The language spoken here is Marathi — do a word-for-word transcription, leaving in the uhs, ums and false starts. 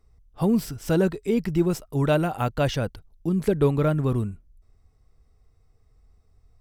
हंस सलग एक दिवस उडाला आकाशात, उंच डोंगरांवरून.